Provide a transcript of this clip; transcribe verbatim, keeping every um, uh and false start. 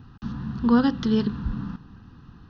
город тверь